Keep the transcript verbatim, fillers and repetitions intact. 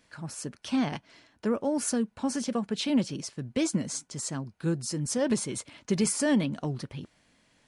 costs of care, there are also positive opportunities for business to sell goods and services to discerning older people.